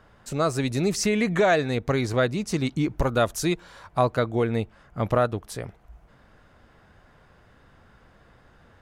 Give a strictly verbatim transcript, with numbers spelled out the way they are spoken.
У нас заведены все легальные производители и продавцы алкогольной продукции.